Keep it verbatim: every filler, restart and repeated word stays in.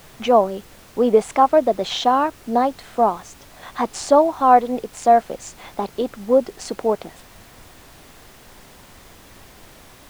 Joy, we discovered that the sharp night frost had so hardened its surface that it would support us.